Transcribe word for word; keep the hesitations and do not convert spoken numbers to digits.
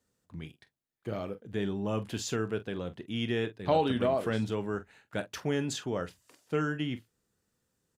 meat. Got it. They love to serve it. They love to eat it. They How love old to are bring your friends over. Got twins who are thirty,